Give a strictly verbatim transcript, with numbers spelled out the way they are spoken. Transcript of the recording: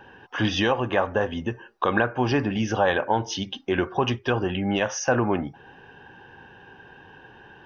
Plusieurs regardent David comme l'apogée de l'Israël antique et le producteur des Lumières salomoniques.